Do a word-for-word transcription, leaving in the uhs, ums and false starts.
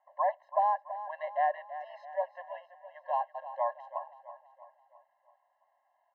A bright spot, when they added destructively, you got a dark spot.